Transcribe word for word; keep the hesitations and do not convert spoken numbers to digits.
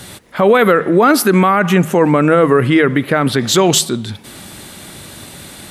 However, once the margin for maneuver here becomes exhausted,